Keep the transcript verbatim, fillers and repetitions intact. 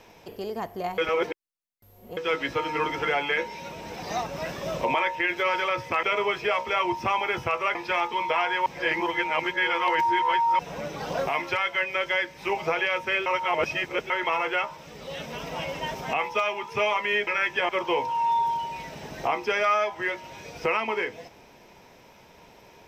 देखील घातले आहे. विसर्जन मिरवणुकीसाठी आले. मला खेळच्या राजाला साठ वर्षी आपल्या उत्साहामध्ये साजरा आमच्या हातून दहा दिवस आमच्याकडनं काही चूक झाली असेल तर महाराजा आमचा उत्सव आम्ही करतो. आमच्या या सणामध्ये